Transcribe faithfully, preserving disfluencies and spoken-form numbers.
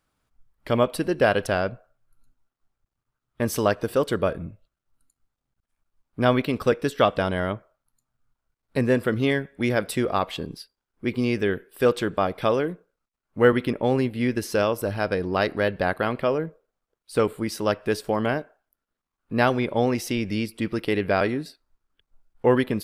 Come up to the Data tab and select the Filter button. Now we can click this drop-down arrow, and then from here we have two options. We can either filter by color, where we can only view the cells that have a light red background color. So if we select this format, now we only see these duplicated values. Or we can